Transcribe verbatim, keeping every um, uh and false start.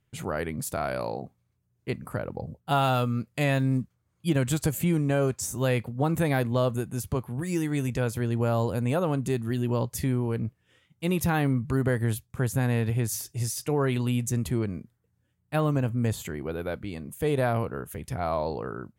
writing style, incredible. Um, and, you know, just a few notes, like one thing I love that this book really, really does really well, and the other one did really well too. And anytime Brubaker's presented, his his story leads into an element of mystery, whether that be in Fade Out or Fatale or